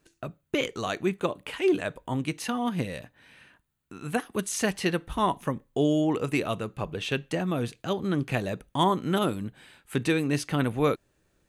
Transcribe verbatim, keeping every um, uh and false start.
a bit like we've got Caleb on guitar here. That would set it apart from all of the other publisher demos. Elton and Caleb aren't known for doing this kind of work.